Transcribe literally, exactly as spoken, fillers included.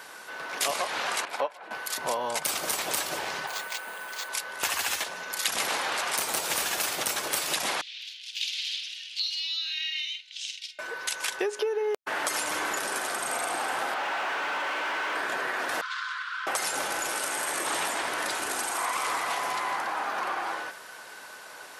어, 어, 어, 어. Just kidding.